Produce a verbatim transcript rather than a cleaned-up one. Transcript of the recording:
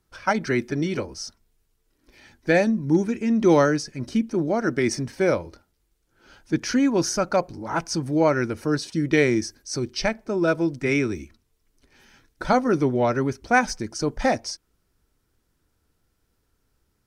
hydrate the needles. Then move it indoors and keep the water basin filled. The tree will suck up lots of water the first few days, so check the level daily. Cover the water with plastic so pets